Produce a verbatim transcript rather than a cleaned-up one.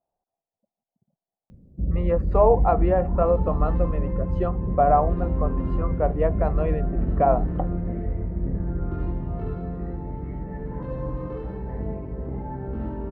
Nyes'Zou había estado tomando medicación para una condición cardíaca no identificada.